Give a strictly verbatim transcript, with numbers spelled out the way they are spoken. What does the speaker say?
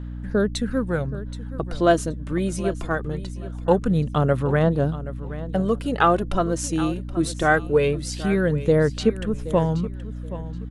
her to her room, a pleasant, breezy apartment opening on a veranda and looking out upon the sea, whose dark waves here and there tipped with foam,